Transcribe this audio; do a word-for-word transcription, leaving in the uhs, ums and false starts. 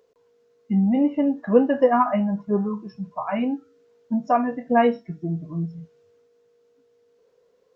In München gründete er einen theologischen Verein und sammelte Gleichgesinnte um sich.